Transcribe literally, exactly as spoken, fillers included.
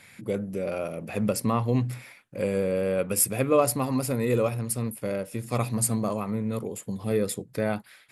بجد آه، بحب اسمعهم. آه، بس بحب بقى اسمعهم مثلا ايه لو احنا مثلا في في فرح مثلا بقى وعاملين نرقص ونهيص وبتاع.